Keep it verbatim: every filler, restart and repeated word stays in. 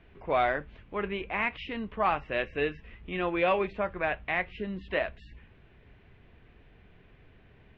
require? What are the action processes? You know, we always talk about action steps.